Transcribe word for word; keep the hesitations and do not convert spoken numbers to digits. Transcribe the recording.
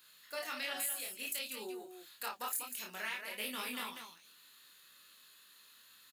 ก็ทำให้เราเสี่ยงที่จะอยู่กับวัคซีนเข็มแรกแต่ได้น้อยหน่อย